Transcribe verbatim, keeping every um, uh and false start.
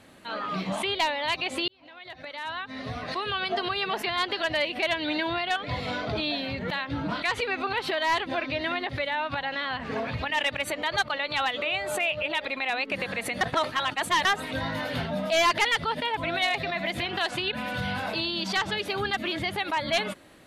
Sí, la verdad que sí, no me lo esperaba. Fue un momento muy emocionante cuando dijeron mi número y ta, casi me pongo a llorar porque no me lo esperaba para nada. Bueno, representando a Colonia Valdense, ¿es la primera vez que te presentas a la Casa de Arás? Eh, acá en la costa es la primera vez que me presento, sí, y ya soy segunda princesa en Valdense.